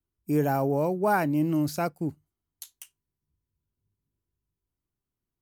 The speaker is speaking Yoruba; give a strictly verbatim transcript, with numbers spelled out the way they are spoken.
Ìràwọ̀ wà nínú sákù.